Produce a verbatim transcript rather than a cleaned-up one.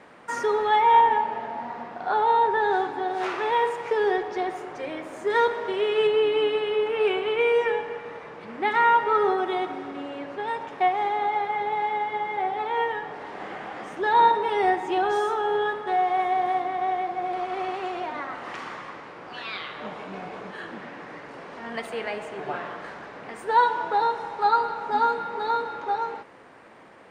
Swear all of the rest could just disappear, and I wouldn't even care as long as you're there. Ano nasira yung C D? As long, long, long, long, long, long.